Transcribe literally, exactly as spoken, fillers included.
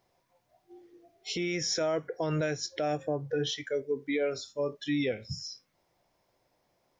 He served on the staff of the Chicago Bears for three years.